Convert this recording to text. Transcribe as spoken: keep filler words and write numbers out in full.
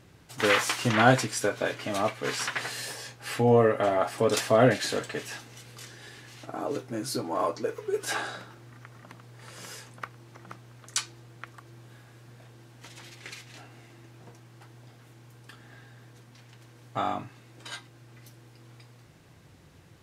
the schematics that I came up with for uh, for the firing circuit. Uh, let me zoom out a little bit. Um,